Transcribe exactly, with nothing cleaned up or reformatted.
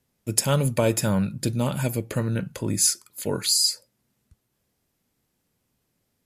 The town of Bytown did not have a permanent police force.